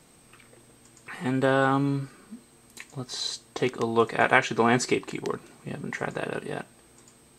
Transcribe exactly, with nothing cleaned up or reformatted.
And um, let's take a look at actually the landscape keyboard. We haven't tried that out yet.